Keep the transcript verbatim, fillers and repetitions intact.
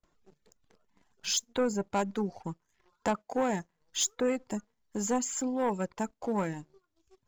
Что за подуху такое? Что это за слово такое?